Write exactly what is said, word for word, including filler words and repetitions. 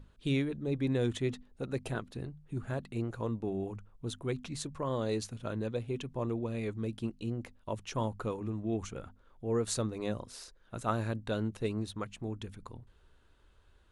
Here it may be noted that the captain, who had ink on board, was greatly surprised that I never hit upon a way of making ink of charcoal and water, or of something else, as I had done things much more difficult.